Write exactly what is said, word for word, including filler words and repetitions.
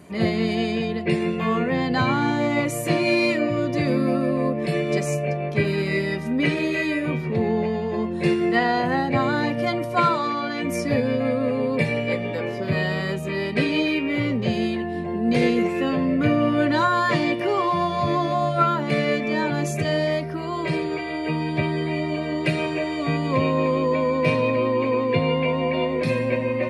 Need or an icy will do. Just give me a pool that I can fall into in the pleasant evening. Neath the moon I cool, right down I stay cool.